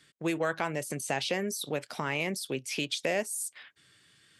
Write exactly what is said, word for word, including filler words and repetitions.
We work on this in sessions with clients. We teach this.